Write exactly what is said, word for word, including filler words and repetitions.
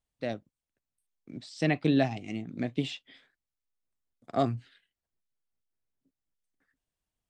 ده السنة كلها يعني ما فيش اه